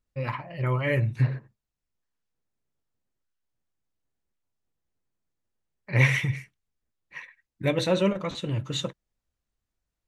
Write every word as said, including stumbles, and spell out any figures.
روقان. لا بس عايز اقول لك اصلا هي قصه